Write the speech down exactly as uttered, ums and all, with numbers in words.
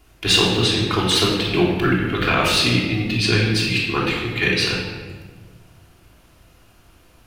Besonders in Konstantinopel übertraf sie in dieser Hinsicht manchen Kaiser.